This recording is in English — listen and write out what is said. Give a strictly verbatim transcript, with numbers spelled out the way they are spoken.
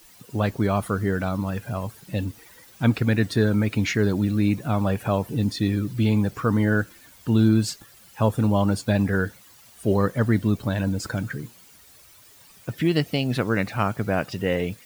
like we offer here at OnLife Health. And I'm committed to making sure that we lead OnLife Health into being the premier Blues health and wellness vendor for every Blue plan in this country. A few of the things that we're going to talk about today